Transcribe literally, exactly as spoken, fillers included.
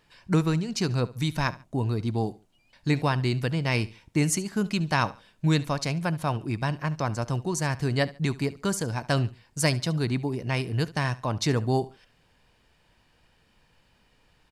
đối với những trường hợp vi phạm của người đi bộ. Liên quan đến vấn đề này, tiến sĩ Khương Kim Tạo, nguyên Phó Chánh Văn phòng Ủy ban An toàn Giao thông Quốc gia thừa nhận điều kiện cơ sở hạ tầng dành cho người đi bộ hiện nay ở nước ta còn chưa đồng bộ.